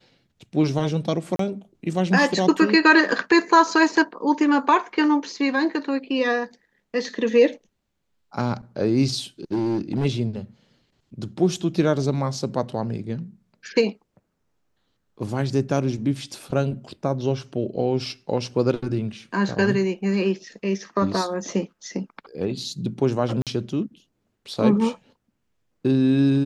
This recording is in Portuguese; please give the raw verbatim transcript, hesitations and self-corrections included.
Depois vais juntar o frango e vais Ah, misturar desculpa que tudo. agora repete lá só essa última parte que eu não percebi bem, que eu estou aqui a, a escrever. Ah, é isso, eh, imagina, depois de tu tirares a massa para a tua amiga, Sim. vais deitar os bifes de frango cortados aos, po- aos, aos quadradinhos, Às está bem? quadradinhas, é isso, é isso que É isso, faltava, sim, sim. é isso. Depois vais mexer tudo, percebes? Uhum. Eh,